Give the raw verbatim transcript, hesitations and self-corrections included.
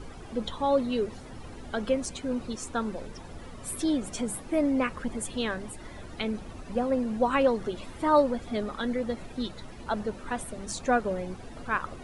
The tall youth, against whom he stumbled, seized his thin neck with his hands, and, yelling wildly, fell with him under the feet of the pressing, struggling crowd.